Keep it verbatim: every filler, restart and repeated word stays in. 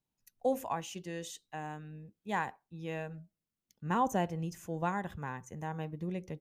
Of als je dus um, ja, je maaltijden niet volwaardig maakt. En daarmee bedoel ik dat